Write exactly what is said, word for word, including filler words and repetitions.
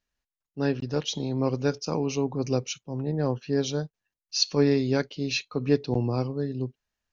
Najwidoczniej morderca użył go dla przypomnienia ofierze swojej jakiejś kobiety umarłej lub